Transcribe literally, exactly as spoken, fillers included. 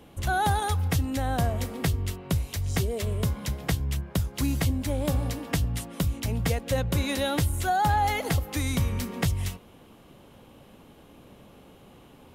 up tonight. Yeah, we can dance and get that beat inside our feet.